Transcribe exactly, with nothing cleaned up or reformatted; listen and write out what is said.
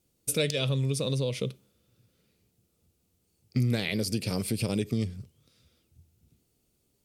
Das drei gleich an, nur das anders ausschaut. Nein, also die Kampfmechaniken